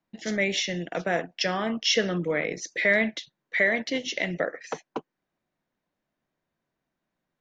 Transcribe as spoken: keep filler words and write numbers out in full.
Information about John Chilembwe's parent, parentage and birth.